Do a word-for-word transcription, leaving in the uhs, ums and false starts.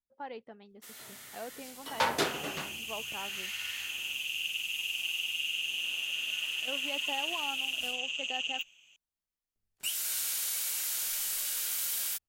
parei também de assistir. Eu tenho vontade de voltar a ver. Eu vi até o ano, eu cheguei até a